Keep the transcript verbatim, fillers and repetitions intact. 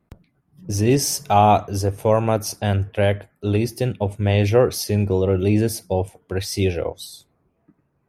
These are the formats and track listing of major single releases of Precision.